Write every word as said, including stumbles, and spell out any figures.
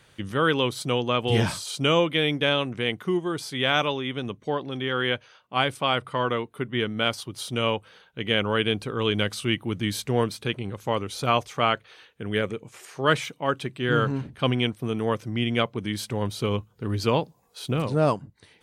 Very low snow levels, yeah. Snow getting down. Vancouver, Seattle, even the Portland area. I five Cardo could be a mess with snow, again, right into early next week with these storms taking a farther south track. And we have the fresh Arctic air mm-hmm. coming in from the north, meeting up with these storms. So the result, snow. Snow.